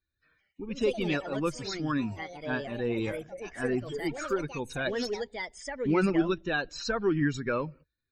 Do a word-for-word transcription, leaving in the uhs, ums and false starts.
We'll be taking a, a look this morning at a, at a, at a, at a, a critical text, one that we looked at several years, one that we looked at several years ago.